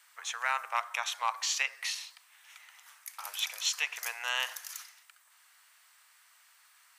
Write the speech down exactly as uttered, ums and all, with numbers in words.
It's around about gas mark six. I'm just going to stick them in there.